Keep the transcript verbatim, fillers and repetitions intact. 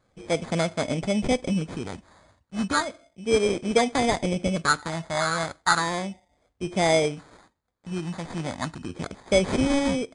the commercial internship and he cheated. You don't, did, you don't find out anything about the affair at all because he didn't say she didn't want the details. So she